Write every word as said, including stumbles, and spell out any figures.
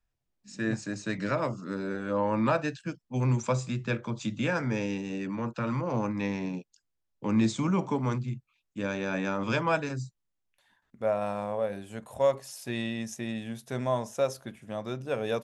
C'est, c'est, c'est grave. Euh, on a des trucs pour nous faciliter le quotidien, mais mentalement, on est, on est sous l'eau, comme on dit. Il y a, il y a, il y a un vrai malaise. Bah ouais, je crois que c'est c'est justement ça ce que tu viens de dire. Il y a